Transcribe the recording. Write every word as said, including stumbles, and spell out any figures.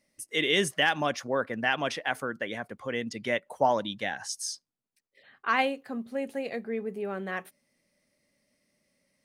it is that much work and that much effort that you have to put in to get quality guests. I completely agree with you on that.